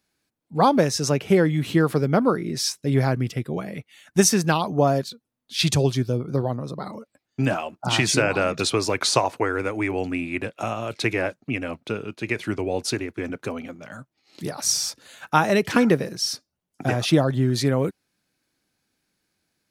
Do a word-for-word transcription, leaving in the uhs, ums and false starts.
Rhombus is like, hey, are you here for the memories that you had me take away? This is not what she told you the, the run was about. No, she uh, said uh, this was like software that we will need uh, to get, you know, to, to get through the walled city if we end up going in there. Yes. Uh, and it kind of is. Uh, yeah. She argues, you know,